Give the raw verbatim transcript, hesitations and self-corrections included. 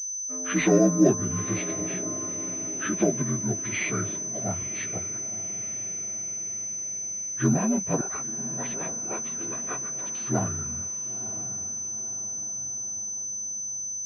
She saw a wood in the distance. She thought that it looked a safe, quiet spot. Jemima Parrot was flying.